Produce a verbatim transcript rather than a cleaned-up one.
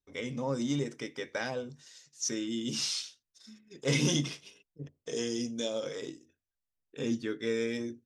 Ok, no, dile que qué tal. Sí. Ey, ey, no, ey, ey, yo quedé.